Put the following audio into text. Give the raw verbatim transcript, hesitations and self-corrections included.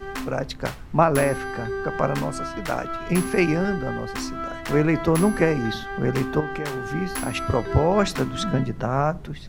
prática maléfica para a nossa cidade, enfeiando a nossa cidade. O eleitor não quer isso. O eleitor quer ouvir as propostas dos candidatos,